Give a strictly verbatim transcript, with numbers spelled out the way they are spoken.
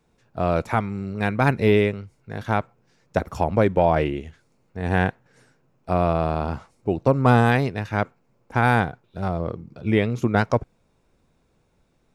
เอ่อทำงานบ้านเองนะครับจัดของบ่อยๆนะฮะเอ่อปลูกต้นไม้นะครับถ้าเอ่อเลี้ยงสุนัขก็